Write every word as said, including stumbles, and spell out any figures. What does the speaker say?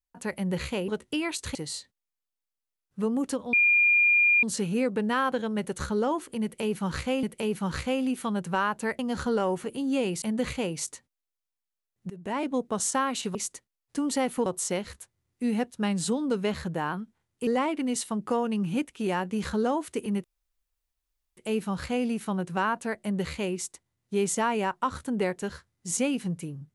en de Geest het eerst Jezus. We moeten onze Heer benaderen met het geloof in het evangelie, het evangelie van het water en geloven in Jezus en de Geest. De Bijbelpassage wist, toen zij voor God zegt, u hebt mijn zonde weggedaan, in lijdenis van koning Hidkia die geloofde in het evangelie van het water en de Geest, Jesaja achtendertig, zeventien.